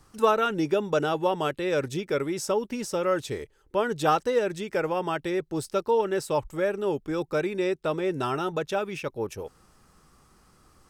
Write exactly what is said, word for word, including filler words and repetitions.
દ્વારા નિગમ બનાવવા માટે અરજી કરવી સૌથી સરળ છે, પણ જાતે અરજી કરવા માટે પુસ્તકો અને સોફ્ટવેરનો ઉપયોગ કરીને તમે નાણાં બચાવી શકો છો.